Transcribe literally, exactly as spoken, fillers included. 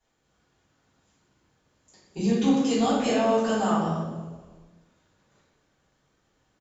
ютуб кино первого канала